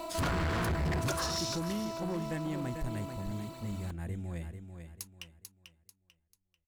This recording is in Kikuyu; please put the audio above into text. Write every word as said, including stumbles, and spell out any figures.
Ikũmi ũmũrithanie maita na ikũmi nĩ igana rĩmwe.